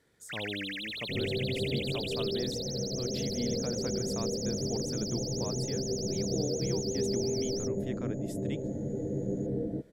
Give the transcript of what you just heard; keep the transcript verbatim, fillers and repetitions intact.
sau capturezi pe district sau salvezi civili care sunt agresați de forțele de ocupație. E o, e o chestie, un meter în fiecare district